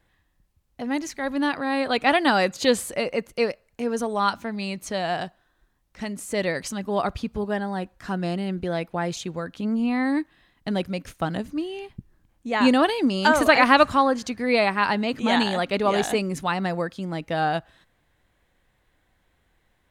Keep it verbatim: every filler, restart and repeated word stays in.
am I describing that right? Like, I don't know. It's just, it, it, it, it was a lot for me to consider. Cause I'm like, well, are people going to like come in and be like, why is she working here? And like make fun of me? Yeah. You know what I mean? Cause oh, like I, I have a college degree. I ha- I make money. Yeah, like I do all yeah. these things. Why am I working like a,